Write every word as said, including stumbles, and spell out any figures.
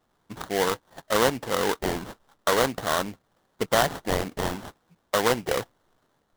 for Arento is Arenton. The batch name is Arengo.